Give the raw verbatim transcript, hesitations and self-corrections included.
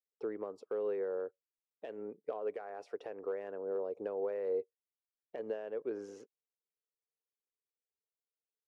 three months earlier, and oh, the guy asked for ten grand, and we were like, no way. And then it was